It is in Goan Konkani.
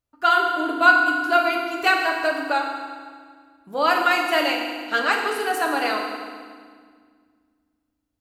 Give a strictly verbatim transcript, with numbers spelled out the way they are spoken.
अकावंट उडपाक इतलो वेळ कित्याक लागता तुका? वर मायज जालें, हांगाच बसून आसा मरे हांव.